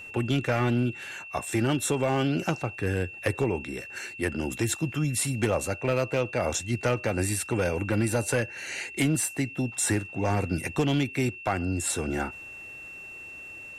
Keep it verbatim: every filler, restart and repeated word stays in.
podnikání a financování a také ekologie. Jednou z diskutujících byla zakladatelka a ředitelka neziskové organizace Institut cirkulární ekonomiky paní Soňa